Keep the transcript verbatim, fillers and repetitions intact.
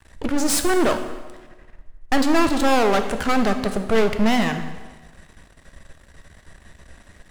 It was a swindle, and not at all like the conduct of a great man.